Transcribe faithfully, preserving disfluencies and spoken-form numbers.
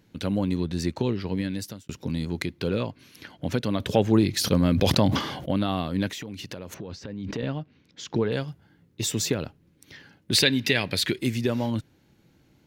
notamment au niveau des écoles. Je reviens un instant sur ce qu'on a évoqué tout à l'heure. En fait, on a trois volets extrêmement importants. On a une action qui est à la fois sanitaire, scolaire et sociale. Le sanitaire, parce que évidemment,